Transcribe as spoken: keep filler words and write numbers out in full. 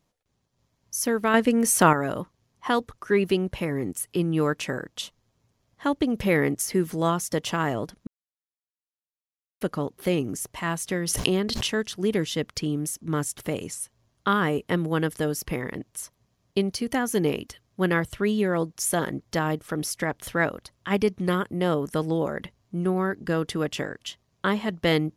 Surviving Sorrow. Help grieving parents in your church. Helping parents who've lost a child. Difficult things pastors and church leadership teams must face. I am one of those parents. In two thousand eight, when our three-year-old son died from strep throat, I did not know the Lord, nor go to a church. I had been